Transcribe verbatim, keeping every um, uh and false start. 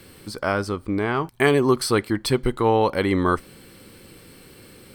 as of now, and it looks like your typical Eddie Murphy